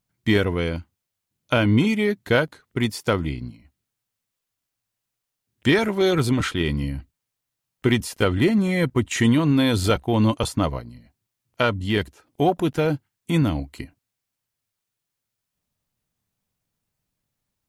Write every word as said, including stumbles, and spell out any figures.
Первое. О мире как представлении. Первое размышление. Представление, подчиненное закону основания. Объект опыта и науки.